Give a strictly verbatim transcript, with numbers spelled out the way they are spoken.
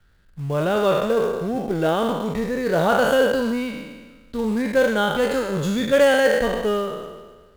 मला वाटलं खूप लांब कुठेतरी राहत असाल तुम्ही. तुम्ही तर नाक्याच्या उजवीकडे आलात फक्त.